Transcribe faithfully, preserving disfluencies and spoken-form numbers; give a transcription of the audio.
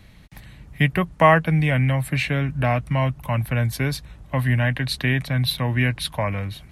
He took part in the unofficial Dartmouth conferences of United States and Soviet scholars.